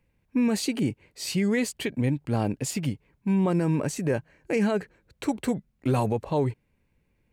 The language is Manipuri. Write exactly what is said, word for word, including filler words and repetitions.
ꯃꯁꯤꯒꯤ ꯁꯤꯋꯦꯖ ꯇ꯭ꯔꯤꯠꯃꯦꯟꯠ ꯄ꯭ꯂꯥꯟꯠ ꯑꯁꯤꯒꯤ ꯃꯅꯝ ꯑꯁꯤꯗ ꯑꯩꯍꯥꯛ ꯊꯨꯛ-ꯊꯨꯛ ꯂꯥꯎꯕ ꯐꯥꯎꯏ꯫